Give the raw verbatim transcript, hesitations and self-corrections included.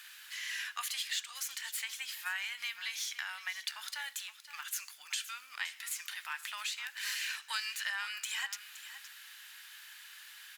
Auf dich gestoßen tatsächlich, weil nämlich äh, meine Tochter, die macht Synchronschwimmen, ein bisschen Privatplausch hier, und ähm, die hat...